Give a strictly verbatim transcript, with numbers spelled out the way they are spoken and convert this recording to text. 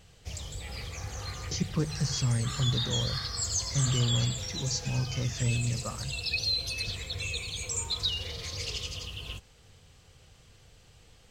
She put a sign on the door, and they went to a small cafe nearby.